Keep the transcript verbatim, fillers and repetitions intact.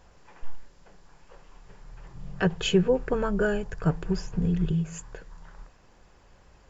от чего помогает капустный лист?